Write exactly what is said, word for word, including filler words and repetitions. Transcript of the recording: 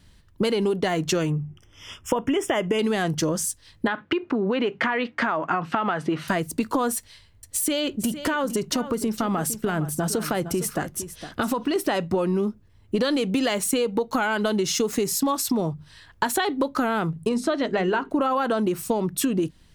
make dem no die join. For place like Benue and Jos, na people wey dey carry cow and farmers dey fight because say the say cows dey chop wetin farmers plant, na so fight take start. And for place like Borno, e don dey be like say Boko Haram don dey show face small small. Aside Boko Haram, insurgents like Lakurawa don dey form too. Dey